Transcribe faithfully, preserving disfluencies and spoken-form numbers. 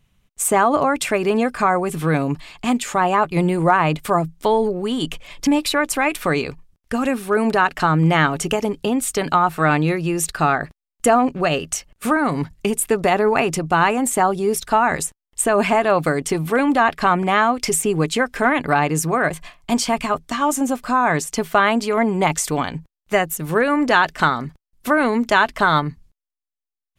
Sell or trade in your car with Vroom and try out your new ride for a full week to make sure it's right for you. Go to vroom dot com now to get an instant offer on your used car. Don't wait. Vroom, it's the better way to buy and sell used cars. So head over to vroom dot com now to see what your current ride is worth and check out thousands of cars to find your next one. That's vroom dot com. vroom dot com.